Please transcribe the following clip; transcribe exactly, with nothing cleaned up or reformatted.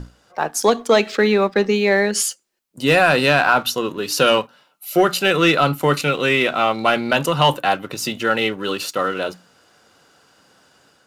that's looked like for you over the years? Yeah, yeah, absolutely. So fortunately, unfortunately, um, my mental health advocacy journey really started as